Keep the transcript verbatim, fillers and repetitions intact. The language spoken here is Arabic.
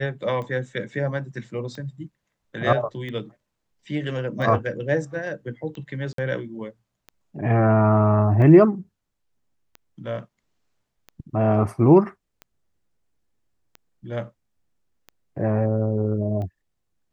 هي بت- اه فيها فيها فيها مادة الفلوروسنت دي اللي هي اه الطويلة دي. في غ- غ- اه غ- غاز بقى بنحطه بكمية صغيرة قوي جواه. آه، هيليوم. لا. آه، فلور. لا. آه،